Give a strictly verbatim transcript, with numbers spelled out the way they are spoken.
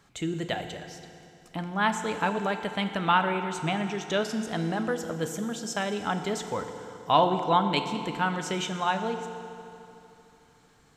to the digest. And lastly, I would like to thank the moderators, managers, docents, and members of the Simmer Society on Discord. All week long, they keep the conversation lively.